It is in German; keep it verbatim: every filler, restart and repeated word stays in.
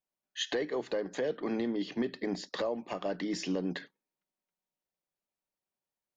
Steig auf dein Pferd und nimm mich mit ins Traumparadiesland!